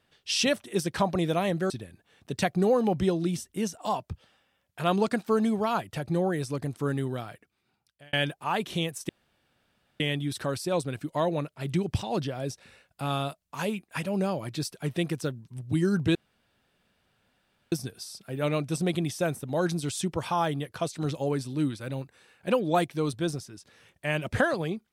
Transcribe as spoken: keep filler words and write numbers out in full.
Shift is a company that I am very interested in. The Technorimobile lease is up, and I'm looking for a new ride. Technori is looking for a new ride. And I can't stand used car salesmen. If you are one, I do apologize. Uh, I I don't know. I just I think it's a weird business. I don't know. It doesn't make any sense. The margins are super high, and yet customers always lose. I don't I don't like those businesses. And apparently,